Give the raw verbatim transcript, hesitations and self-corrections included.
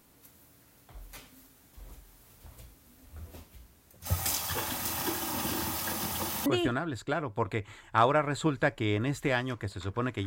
Cuestionables, claro, porque ahora resulta que en este año que se supone que